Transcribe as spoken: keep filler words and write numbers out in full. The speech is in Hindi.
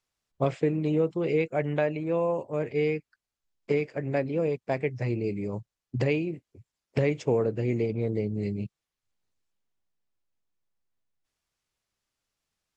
और फिर लियो तो एक अंडा लियो, और एक एक अंडा लियो, एक पैकेट दही ले लियो। दही, दही छोड़, दही लेनी है, लेनी लेनी।